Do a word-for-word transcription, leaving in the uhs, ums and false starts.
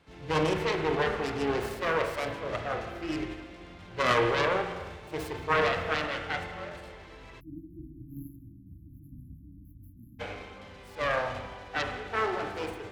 Bonita, the work we do is so essential to help feed the world, to support our primary customers. So as people when faced with